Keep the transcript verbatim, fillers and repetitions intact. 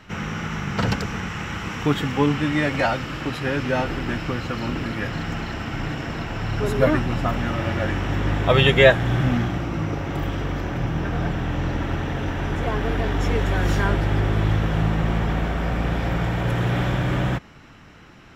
कुछ बोल के गया कि आगे कुछ है, जाके देखो ऐसा बोल के गया उस गाड़ी को, सामने वाला गाड़ी अभी जो गया।